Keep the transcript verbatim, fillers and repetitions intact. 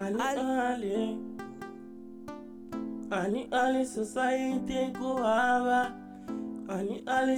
Ali Ali Ali Ali society ko hava Ali Ali